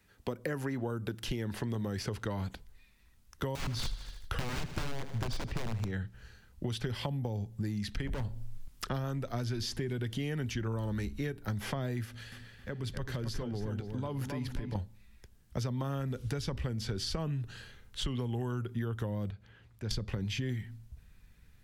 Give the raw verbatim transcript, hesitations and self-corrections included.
but every word that came from the mouth of God. God's correct discipline here was to humble these people. And as is stated again in Deuteronomy eight and five, it was because, it was because the, Lord the Lord loved these people. As a man disciplines his son, so the Lord your God disciplines you.